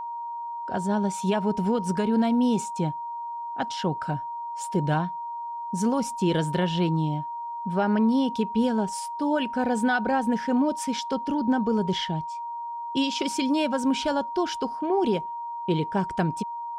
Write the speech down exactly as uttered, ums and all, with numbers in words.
Казалось, я вот-вот сгорю на месте. От шока, стыда, злости и раздражения. Во мне кипело столько разнообразных эмоций, что трудно было дышать. И еще сильнее возмущало то, что Хмури, или как там теперь,